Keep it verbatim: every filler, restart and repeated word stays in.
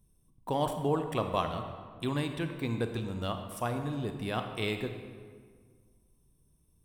korfball ക്ലബ്ബാണ് United കിംഗ്ഡത്തിൽ നിന്ന് ഫൈനലിലെത്തിയ ഏക